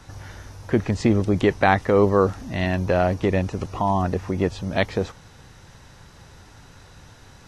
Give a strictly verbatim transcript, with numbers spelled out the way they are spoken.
could conceivably get back over and uh, get into the pond if we get some excess